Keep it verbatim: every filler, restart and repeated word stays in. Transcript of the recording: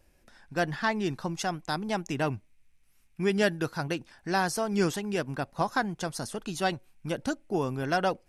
gần hai nghìn không trăm tám mươi lăm tỷ đồng. Nguyên nhân được khẳng định là do nhiều doanh nghiệp gặp khó khăn trong sản xuất kinh doanh, nhận thức của người lao động